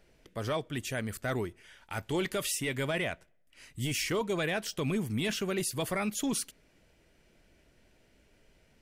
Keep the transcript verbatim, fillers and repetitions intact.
Пожал плечами второй. А только все говорят. Еще говорят, что мы вмешивались во французский.